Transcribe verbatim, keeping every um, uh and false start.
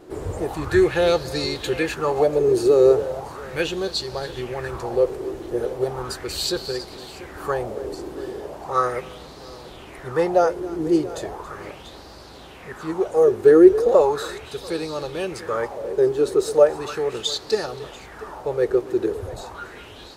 If you do have the traditional women's uh, measurements, you might be wanting to look at women-specific frameworks. Uh, you may not need to. If you are very close to fitting on a men's bike, then just a slightly shorter stem will make up the difference.